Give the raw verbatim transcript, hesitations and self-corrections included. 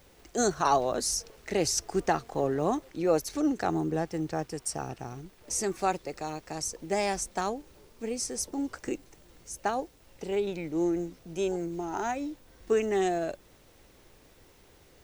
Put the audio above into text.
în haos, crescut acolo. Eu îți spun că am umblat în toată țara. Sunt foarte ca acasă. De-aia stau, vrei să spun cât? Stau trei luni, din mai până